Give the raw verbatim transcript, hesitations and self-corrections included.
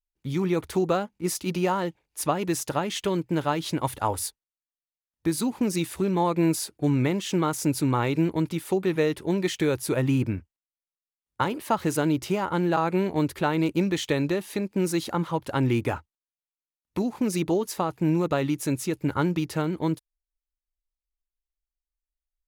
Juli-Oktober ist ideal, zwei bis drei Stunden reichen oft aus. Besuchen Sie frühmorgens, um Menschenmassen zu meiden und die Vogelwelt ungestört zu erleben. Einfache Sanitäranlagen und kleine Imbestände finden sich am Hauptanleger. Buchen Sie Bootsfahrten nur bei lizenzierten Anbietern und